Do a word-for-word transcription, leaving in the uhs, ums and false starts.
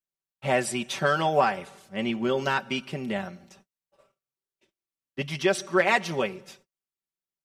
has eternal life, and he will not be condemned. Did you just graduate?